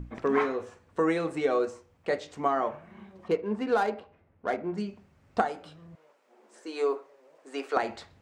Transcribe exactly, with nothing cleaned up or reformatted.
For reals. For realsios. Catch you tomorrow. Hitting the like, writing the tyke. See you, the flight.